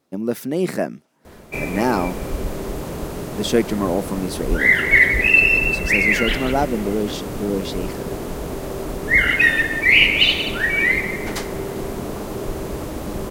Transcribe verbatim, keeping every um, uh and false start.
Lefneichem. And now, the Shoktim are all from Israel. So it says the Shoktim are Rabbim B'Rosh Eichem.